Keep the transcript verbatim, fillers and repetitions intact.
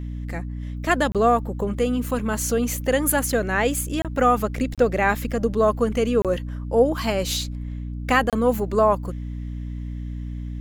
Cada bloco contém informações transacionais e a prova criptográfica do bloco anterior, ou hash. Cada novo bloco